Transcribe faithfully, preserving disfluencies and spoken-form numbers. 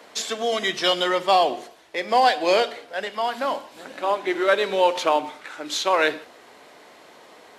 Just to warn you, John, the Revolve. It might work, and it might not. I can't give you any more, Tom. I'm sorry.